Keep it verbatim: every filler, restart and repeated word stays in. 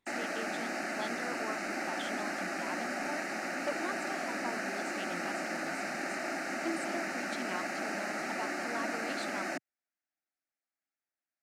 agent, lender, or professional in Davenport that wants to help our real estate investor listeners, consider reaching out to learn about collaboration